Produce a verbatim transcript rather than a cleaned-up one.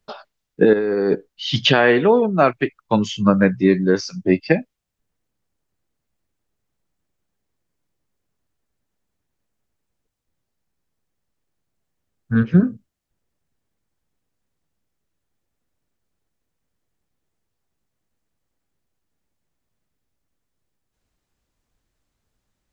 Ee, hikayeli oyunlar peki konusunda ne diyebilirsin peki? Hı hı.